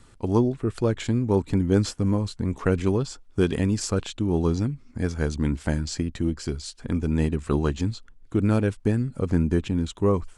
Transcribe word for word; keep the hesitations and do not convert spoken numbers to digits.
A little reflection will convince the most incredulous that any such dualism, as has been fancied to exist in the native religions, could not have been of indigenous growth.